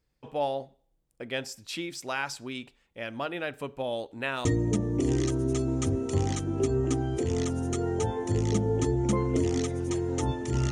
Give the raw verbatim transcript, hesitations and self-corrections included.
Football against the Chiefs last week, and Monday Night Football now.